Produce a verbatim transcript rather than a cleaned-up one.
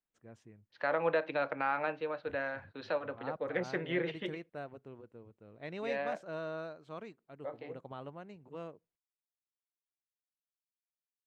Gasin. Sekarang udah tinggal kenangan sih Mas, udah susah, udah punya keluarga Apa-apa, yang sendiri. jadi cerita, betul betul betul. Anyway Mas, Ya. eee, sorry, aduh Oke. udah kemalaman nih, gua